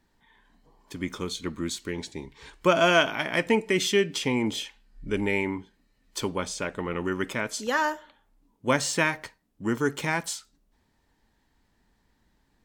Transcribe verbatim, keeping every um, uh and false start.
to be closer to Bruce Springsteen. But uh, I, I think they should change the name to West Sacramento River Cats. Yeah. West Sac River Cats.